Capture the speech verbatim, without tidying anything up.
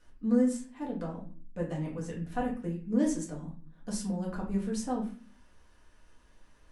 Mliss had a doll, but then it was emphatically Mliss's doll, a smaller copy of herself.